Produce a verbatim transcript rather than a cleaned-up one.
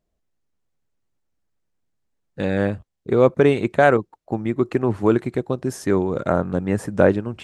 É, eu aprendi, cara, comigo aqui no vôlei, o que que aconteceu? Ah, na minha cidade não